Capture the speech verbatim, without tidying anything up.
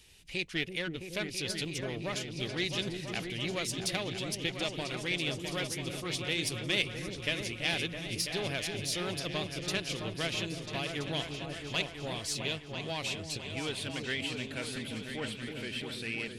Patriot air defense systems were rushed to the region after U S intelligence picked up on Iranian threats in the first days of May. McKenzie added he still has concerns about potential aggression by Iran. Mike Gracia, Washington. U S Immigration and Customs Enforcement officials say